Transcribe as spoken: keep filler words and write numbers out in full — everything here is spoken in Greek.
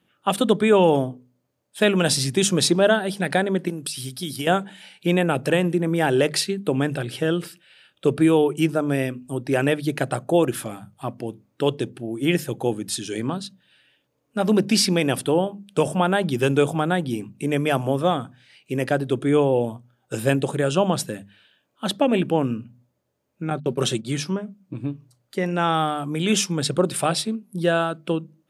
Αυτό το οποίο θέλουμε να συζητήσουμε σήμερα έχει να κάνει με την ψυχική υγεία. Είναι ένα trend, είναι μια λέξη, το mental health, το οποίο είδαμε ότι ανέβηκε κατακόρυφα από τότε που ήρθε ο COVID στη ζωή μας. Να δούμε τι σημαίνει αυτό, το έχουμε ανάγκη, δεν το έχουμε ανάγκη, είναι μια μόδα, είναι κάτι το οποίο δεν το χρειαζόμαστε. Ας πάμε λοιπόν να το προσεγγίσουμε mm-hmm. και να μιλήσουμε σε πρώτη φάση για το